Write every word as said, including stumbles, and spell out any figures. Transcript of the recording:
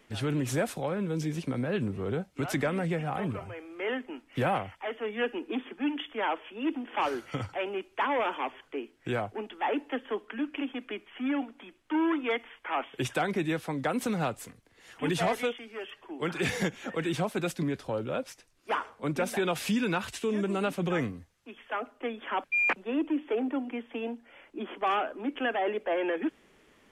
Ich würde mich sehr freuen, wenn sie sich mal melden würde. Würde ja, sie gerne mal hierher einladen. Mal melden. Ja. Also Jürgen, ich wünsche dir auf jeden Fall eine dauerhafte ja. und weiter so glückliche Beziehung, die du jetzt hast. Ich danke dir von ganzem Herzen. Und ich hoffe, und, und ich hoffe, dass du mir treu bleibst. Ja. Und dass wir noch viele Nachtstunden Jürgen, miteinander verbringen. Ich sagte, ich habe jede Sendung gesehen. Ich war mittlerweile bei einer Hüpf